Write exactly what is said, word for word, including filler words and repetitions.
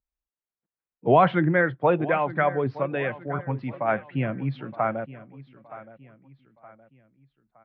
The Washington Commanders played the, the Dallas Cowboys Sunday at four twenty-five p m Eastern Time. At